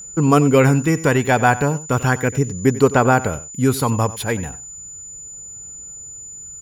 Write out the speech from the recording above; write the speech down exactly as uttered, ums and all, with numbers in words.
मनगढन्ते तरिकाबाट तथाकथित विद्वताबाट यो सम्भव छैन।